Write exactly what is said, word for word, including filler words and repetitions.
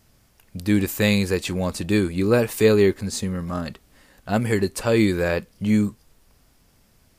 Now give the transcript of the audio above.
do the things that you want to do. You let failure consume your mind. I'm here to tell you that you